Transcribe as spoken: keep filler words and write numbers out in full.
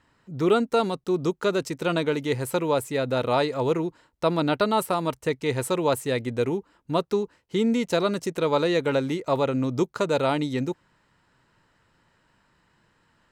ದುರಂತ ಮತ್ತು ದುಃಖದ ಚಿತ್ರಣಗಳಿಗೆ ಹೆಸರುವಾಸಿಯಾದ ರಾಯ್ ಅವರು ತಮ್ಮ ನಟನಾ ಸಾಮರ್ಥ್ಯಕ್ಕೆ ಹೆಸರುವಾಸಿಯಾಗಿದ್ದರು ಮತ್ತು ಹಿಂದಿ ಚಲನಚಿತ್ರ ವಲಯಗಳಲ್ಲಿ ಅವರನ್ನು ದುಃಖದ ರಾಣಿ ಎಂದು